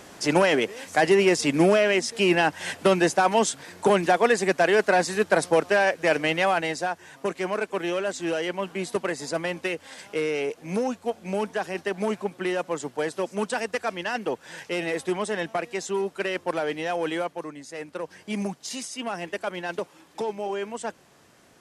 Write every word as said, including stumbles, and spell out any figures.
diecinueve, calle diecinueve, esquina, donde estamos con ya con el secretario de Tránsito y Transporte de Armenia, Vanessa, porque hemos recorrido la ciudad y hemos visto precisamente eh, muy, mucha gente muy cumplida, por supuesto, mucha gente caminando. En, estuvimos en el Parque Sucre, por la Avenida Bolívar, por Unicentro, y muchísima gente caminando, como vemos aquí.